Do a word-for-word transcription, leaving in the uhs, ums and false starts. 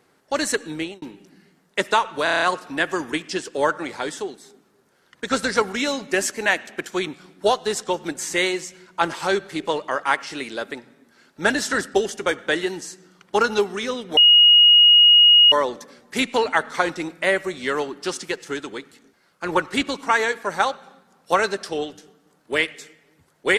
What does it mean if that wealth never reaches ordinary households? Because there's a real disconnect between what this government says and how people are actually living. Ministers boast about billions, but in the real world, people are counting every euro just to get through the week. And when people cry out for help, what are they told? Wait, wait